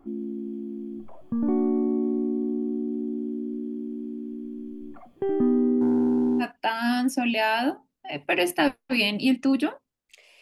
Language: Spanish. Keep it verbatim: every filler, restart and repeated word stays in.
Está tan soleado, eh, pero está bien. ¿Y el tuyo?